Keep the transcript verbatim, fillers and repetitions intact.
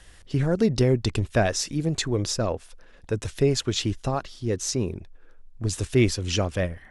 He hardly dared to confess, even to himself, that the face which he thought he had seen was the face of Javert.